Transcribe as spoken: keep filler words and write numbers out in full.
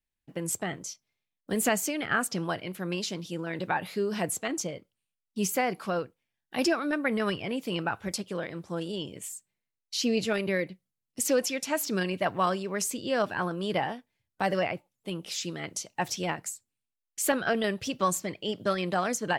been spent. When Sassoon asked him what information he learned about who had spent it, he said, quote, "I don't remember knowing anything about particular employees." She rejoindered, "So it's your testimony that while you were C E O of Alameda," by the way, I think she meant F T X, "some unknown people spent eight billion dollars without